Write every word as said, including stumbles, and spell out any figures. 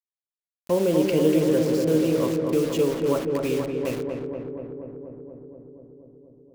How many calories does a serving of Teochew Huat Kueh have?